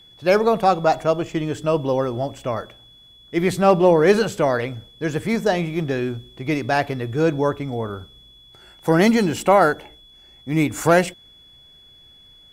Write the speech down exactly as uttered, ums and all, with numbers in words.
Today we're going to talk about troubleshooting a snowblower that won't start. If your snowblower isn't starting, there's a few things you can do to get it back into good working order. For an engine to start, you need fresh